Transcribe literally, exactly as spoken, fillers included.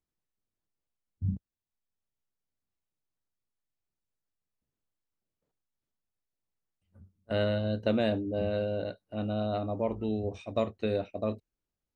آه، تمام. آه، انا انا برضو حضرت حضرت